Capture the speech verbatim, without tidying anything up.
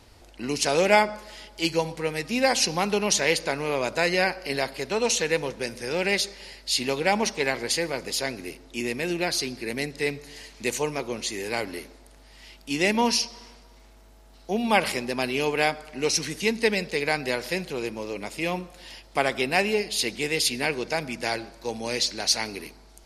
luchadora y comprometida, sumándonos a esta nueva batalla en la que todos seremos vencedores si logramos que las reservas de sangre y de médula se incrementen de forma considerable y demos un margen de maniobra lo suficientemente grande al centro de hemodonación para que nadie se quede sin algo tan vital como es la sangre.